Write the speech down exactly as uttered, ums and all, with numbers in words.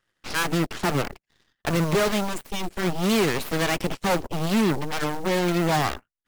have you covered. I've been building this team for years so that I can help you no matter where you are.